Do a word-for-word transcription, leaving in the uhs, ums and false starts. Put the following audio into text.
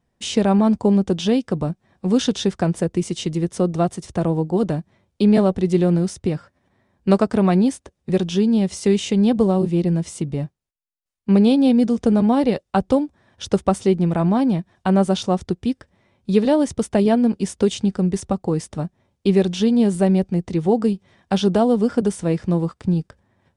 Общий роман «Комната Джейкоба», вышедший в конце тысяча девятьсот двадцать второго года, имел определенный успех, но как романист Вирджиния все еще не была уверена в себе. Мнение Миддлтона Мари о том, что в последнем романе она зашла в тупик, являлось постоянным источником беспокойства, и Вирджиния с заметной тревогой ожидала выхода своих новых книг,